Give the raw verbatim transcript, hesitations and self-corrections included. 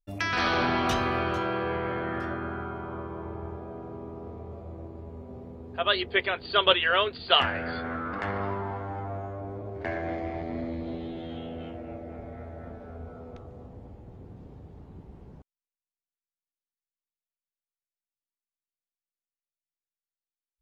How about you pick on somebody your own size?